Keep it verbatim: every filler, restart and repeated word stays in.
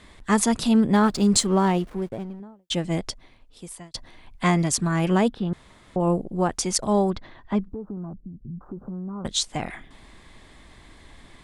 As I came not into life with any knowledge of it, he said, and as my liking for what is old, I busy myself in seeking knowledge there.